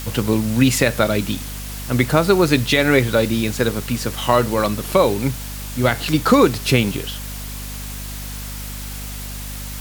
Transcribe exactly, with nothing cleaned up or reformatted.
but it will reset that I D. And because it was a generated I D instead of a piece of hardware on the phone, you actually could change it.